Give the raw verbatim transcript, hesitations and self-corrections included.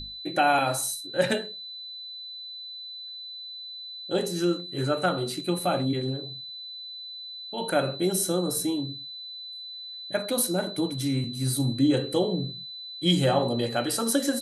Tá. Antes, de- exatamente, o que que eu faria, né? Pô, cara, pensando assim. É porque o cenário todo de, de zumbi é tão irreal na minha cabeça. A não ser que você